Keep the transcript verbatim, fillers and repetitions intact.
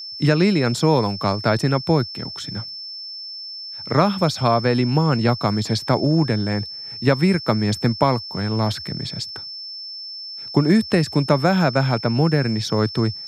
ja Lilian soolon kaltaisina poikkeuksina. Rahvas haaveili maan jakamisesta uudelleen ja virkamiesten palkkojen laskemisesta. Kun yhteiskunta vähä vähältä modernisoitui